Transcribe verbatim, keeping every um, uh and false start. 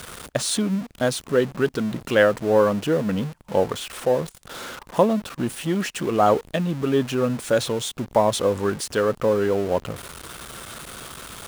As soon as Great Britain declared war on Germany, August fourth, Holland refused to allow any belligerent vessels to pass over its territorial water.